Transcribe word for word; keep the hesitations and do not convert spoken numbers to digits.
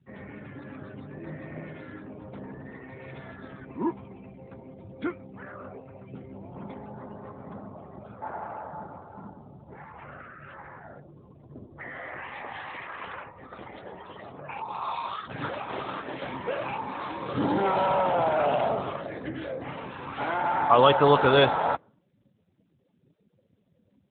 I like the look of this.